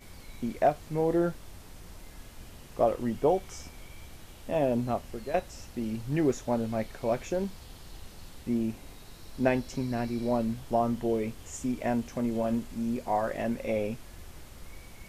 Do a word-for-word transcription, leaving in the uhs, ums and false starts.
E F motor. Got it rebuilt. And not forget the newest one in my collection, the nineteen ninety-one Lawn Boy C M twenty-one E R M A